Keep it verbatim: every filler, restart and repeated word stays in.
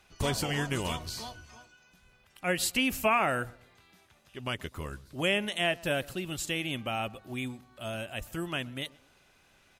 Play some of your new ones. All right, Steve Farr. Give Mike a chord. When at uh, Cleveland Stadium, Bob, we uh, I threw my mitt